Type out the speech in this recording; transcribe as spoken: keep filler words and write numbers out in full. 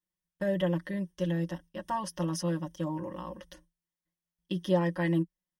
Pöydällä kynttilöitä ja taustalla soivat joululaulut. Ikiaikainen